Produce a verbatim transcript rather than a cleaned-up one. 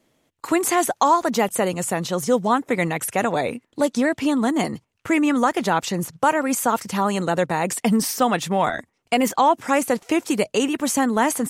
Quince has all the jet-setting essentials you'll want for your next getaway, like European linen, premium luggage options, buttery soft Italian leather bags, and so much more. And is all priced at fifty to eighty percent less than